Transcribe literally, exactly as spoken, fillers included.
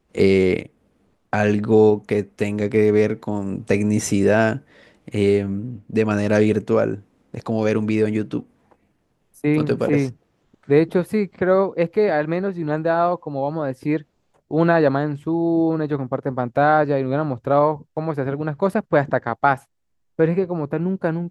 eh, algo que tenga que ver con tecnicidad eh, de manera virtual. Es como ver un video en YouTube, ¿no Sí, te parece? sí. De hecho, sí, creo, es que al menos si no han dado, como vamos a decir, una llamada en Zoom, ellos comparten pantalla y no hubieran mostrado cómo se hace algunas cosas, pues hasta capaz. Pero es que como tal, nunca, nunca